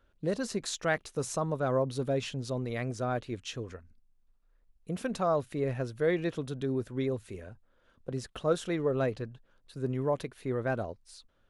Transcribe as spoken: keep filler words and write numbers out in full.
Let us extract the sum of our observations on the anxiety of children. Infantile fear has very little to do with real fear, but is closely related to the neurotic fear of adults.